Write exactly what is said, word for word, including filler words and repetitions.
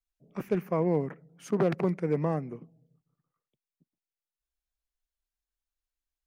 Haz el favor, sube al puente de mando.